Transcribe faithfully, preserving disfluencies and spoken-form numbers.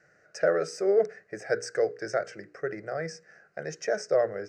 pterosaur. His head sculpt is actually pretty nice, and his chest armor is